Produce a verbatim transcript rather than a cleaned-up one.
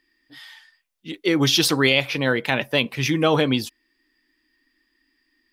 it was just a reactionary kind of thing. Cause you know him, he's